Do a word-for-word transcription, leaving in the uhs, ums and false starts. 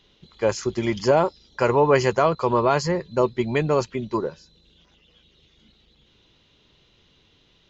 que s'utilitzà carbó vegetal com a base del pigment de les pintures.